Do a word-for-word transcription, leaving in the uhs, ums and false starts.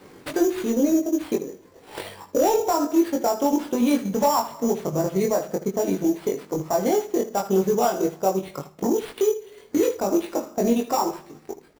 Интенсивные, интенсивные. Он там пишет о том, что есть два способа развивать капитализм в сельском хозяйстве, так называемый в кавычках прусский и в кавычках американский способ.